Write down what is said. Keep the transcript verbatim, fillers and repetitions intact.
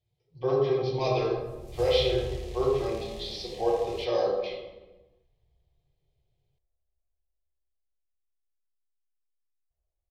Bertrand's mother pressured Bertrand to support the charge.